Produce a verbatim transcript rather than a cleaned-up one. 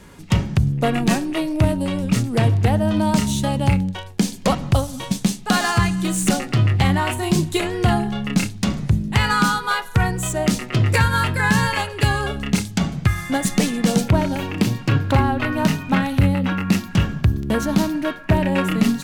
But I'm wondering whether I'd better not shut up. Oh, oh, but I like you so, and I think you know. And all my friends say, come on, girl, and go. Must be the weather clouding up my head. There's a hundred better things